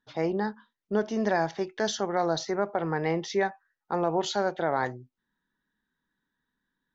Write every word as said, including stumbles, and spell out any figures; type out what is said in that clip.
feina no tindrà efecte sobre la seva permanència en la borsa de treball.